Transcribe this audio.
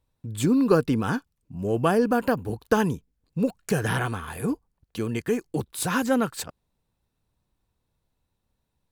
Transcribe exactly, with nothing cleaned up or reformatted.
जुन गतिमा मोबाइलबाट भुक्तानी मुख्यधारामा आयो त्यो निकै उत्साहजनक छ।